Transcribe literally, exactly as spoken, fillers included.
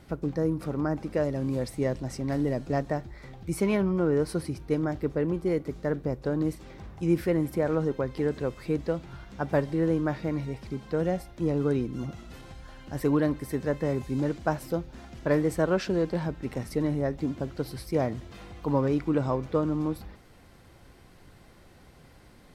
Facultad de Informática de la Universidad Nacional de La Plata, diseñan un novedoso sistema que permite detectar peatones y diferenciarlos de cualquier otro objeto a partir de imágenes descriptoras y algoritmos. Aseguran que se trata del primer paso para el desarrollo de otras aplicaciones de alto impacto social, como vehículos autónomos